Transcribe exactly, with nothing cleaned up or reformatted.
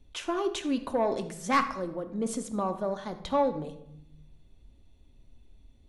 Try to recall exactly what Missus Mulville had told me.